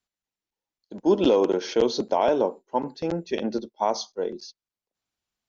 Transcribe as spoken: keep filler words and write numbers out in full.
The bootloader shows a dialog prompting to enter the passphrase.